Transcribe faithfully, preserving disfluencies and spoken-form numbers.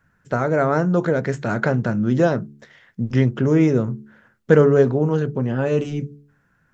Estaba grabando que era que estaba cantando y ya, yo incluido. Pero luego uno se ponía a ver y